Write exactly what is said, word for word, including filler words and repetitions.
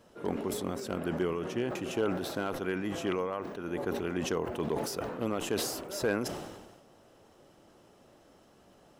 Concursul Național de Biologie și cel destinat religiilor altele decât religia ortodoxă. În acest sens,